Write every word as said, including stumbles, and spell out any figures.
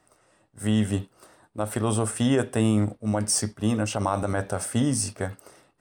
vive. Na filosofia tem uma disciplina chamada metafísica,